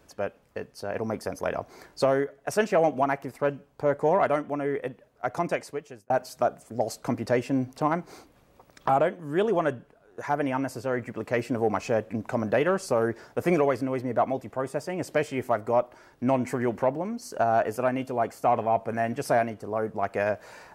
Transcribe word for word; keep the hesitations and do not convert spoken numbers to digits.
but it's, uh, it'll make sense later. So essentially I want one active thread per core. I don't want to, it, a context switch is that's that lost computation time. I don't really want to have any unnecessary duplication of all my shared and common data. So the thing that always annoys me about multiprocessing, especially if I've got non-trivial problems, uh, is that I need to like start it up and then just say I need to load like a,